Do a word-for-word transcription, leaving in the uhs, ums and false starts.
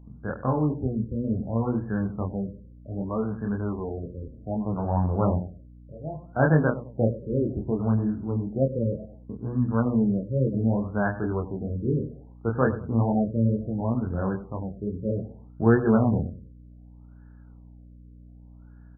They're always being changed, always doing something, and emergency maneuver is something along the way. I think that's, that's great, because when you when you get that ingrained in your head, you know exactly what you're going to do. Just like, you know, when I was in London, I always tell my kids, hey, where are you landing?